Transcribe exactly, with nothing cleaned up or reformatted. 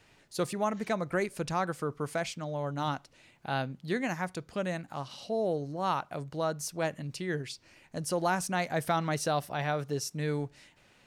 So if you want to become a great photographer, professional or not, um, you're going to have to put in a whole lot of blood, sweat, and tears. And so last night I found myself, I have this new